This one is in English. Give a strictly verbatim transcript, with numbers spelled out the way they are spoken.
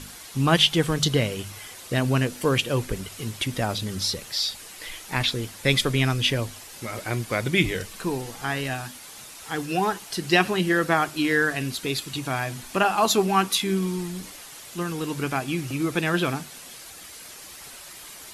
Much different today than when it first opened in two thousand six. Ashley, thanks for being on the show. Well, I'm glad to be here. Cool. I uh, I want to definitely hear about Ear and Space fifty-five, but I also want to learn a little bit about you. You grew up in Arizona.